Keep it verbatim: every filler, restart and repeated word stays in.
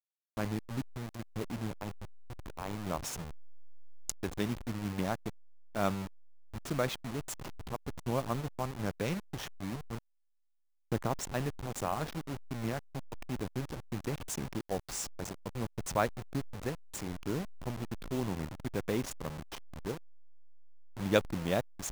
meine Mitmusiker in den Ensemble einlassen. Wenn ich irgendwie merke, ähm, zum Beispiel jetzt, ich habe jetzt nur angefangen in der Band zu spielen und da gab es eine Passage, wo ich gemerkt habe, okay, da sind auf den Sechzehntel Offs, also auf der zweiten, vierten Sechzehntel kommen die Betonungen mit der Bassdrum mitspiele. Und ich habe gemerkt, das